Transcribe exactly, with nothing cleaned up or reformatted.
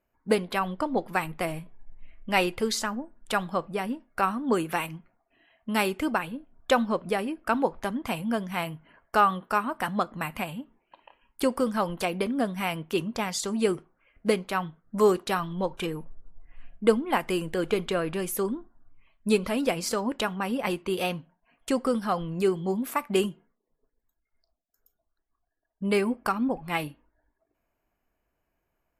Bên trong có một vạn tệ. Ngày thứ sáu, trong hộp giấy có mười vạn. Ngày thứ bảy, trong hộp giấy có một tấm thẻ ngân hàng, còn có cả mật mã thẻ. Chu Cương Hồng chạy đến ngân hàng kiểm tra số dư. Bên trong vừa tròn một triệu. Đúng là tiền từ trên trời rơi xuống. Nhìn thấy dãy số trong máy a tê em, Chu Cương Hồng như muốn phát điên. Nếu có một ngày